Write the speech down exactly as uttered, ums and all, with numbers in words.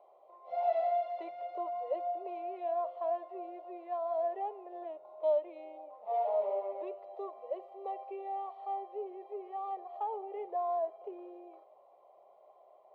تكتب اسمي يا حبيبي عرمل الطريق، بكتب اسمك يا حبيبي عالحور العتيق.